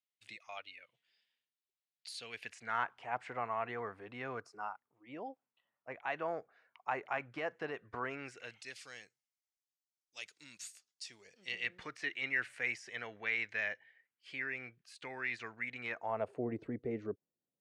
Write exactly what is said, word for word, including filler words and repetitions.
the audio. So if it's not captured on audio or video, it's not real. Like I don't, I, I get that it brings a different like oomph to it. Mm-hmm. It, it puts it in your face in a way that hearing stories or reading it on a forty-three page report